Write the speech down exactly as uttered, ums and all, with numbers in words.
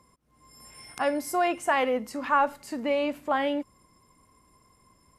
I'm so excited to have today flying